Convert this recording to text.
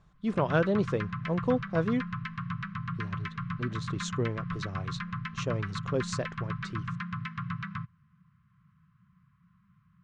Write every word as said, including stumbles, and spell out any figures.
You've not heard anything, Uncle, have you? He added, needlessly screwing up his eyes and showing his close-set white teeth.